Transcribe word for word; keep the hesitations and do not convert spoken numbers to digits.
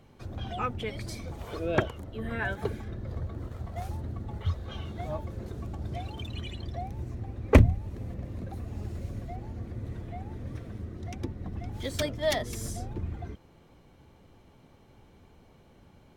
object Look at that. you have. Oh. Just like this.